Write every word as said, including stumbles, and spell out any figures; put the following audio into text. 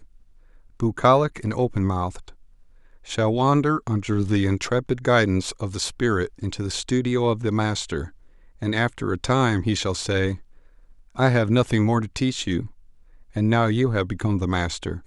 bucolic and open-mouthed, shall wander under the intrepid guidance of the Spirit into the studio of the Master, and after a time he shall say, I have nothing more to teach you, and now you have become the Master.